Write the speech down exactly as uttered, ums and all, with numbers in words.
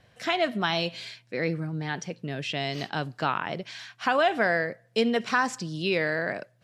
kind of my very romantic notion of God. However, in the past year,